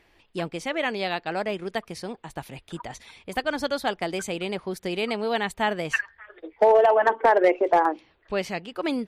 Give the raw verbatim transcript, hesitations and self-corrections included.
Y aunque sea verano y haga calor, hay rutas que son hasta fresquitas. Está con nosotros su alcaldesa Irene Justo. Irene, muy buenas tardes. Hola, buenas tardes, ¿qué tal? Pues aquí comentamos